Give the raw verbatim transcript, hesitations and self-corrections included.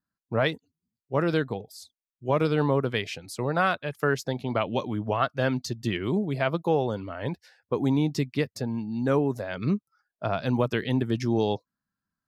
right? What are their goals? What are their motivations? So we're not at first thinking about what we want them to do. We have a goal in mind, but we need to get to know them uh, and what their individual